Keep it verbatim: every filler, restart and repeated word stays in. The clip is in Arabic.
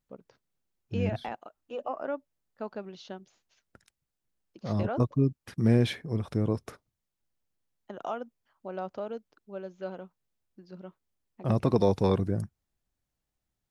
برضه. ايه ماشي. ايه اقرب كوكب للشمس؟ اديك اختيارات. اعتقد ماشي، قول اختيارات. الارض ولا عطارد ولا الزهرة؟ الزهرة، حاجة كده. اعتقد عطارد يعني.